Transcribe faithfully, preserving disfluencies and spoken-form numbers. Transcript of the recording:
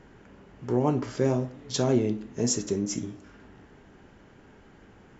Braun Buffel Giant and Certainty